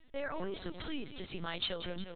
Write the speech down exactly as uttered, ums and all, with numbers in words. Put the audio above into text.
They are only so pleased to see my children.